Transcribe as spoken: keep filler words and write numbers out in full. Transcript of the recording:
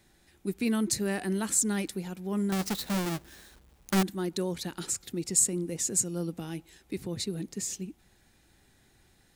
We've been on tour, and last night we had one night at home, and my daughter asked me to sing this as a lullaby before she went to sleep.